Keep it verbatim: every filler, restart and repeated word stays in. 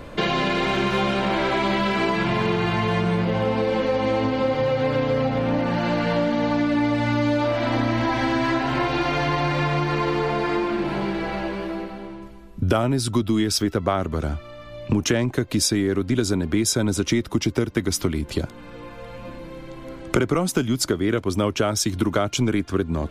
Danes zgoduje sveta Barbara, mučenka, ki se je rodila za nebesa na začetku četrtega stoletja. Preprosta ljudska vera pozna včasih drugačen red vrednot.